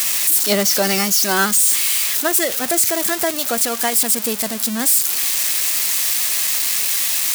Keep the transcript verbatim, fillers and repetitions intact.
よろしくお願いします。まず私から簡単にご紹介させていただきます。